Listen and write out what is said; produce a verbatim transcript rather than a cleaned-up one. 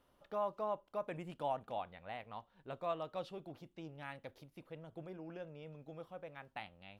ก็ก็ก็เป็นพิธีกรก่อนอย่างแรกเนาะแล้วก็แล้วก็ช่วยกูคิดธีมงานกับคิดซีเควนต์มากูไม่รู้เรื่องนี้มึงกูไม่ค่อยไปงานแต่งไง